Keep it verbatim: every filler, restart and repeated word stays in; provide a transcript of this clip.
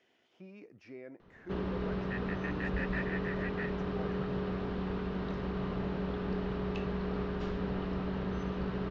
He Jan Ku.